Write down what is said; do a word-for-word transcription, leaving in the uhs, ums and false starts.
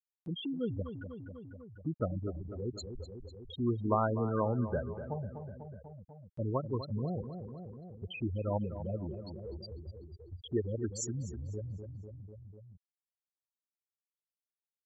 When she was young, he found her awake. She was lying in her own bed at home. And what was more, that she had almost never she had ever seen him.